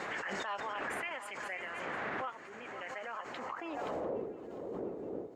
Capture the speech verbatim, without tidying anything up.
à ne pas avoir accès à cette valeur, pouvoir donner de la valeur à tout prix.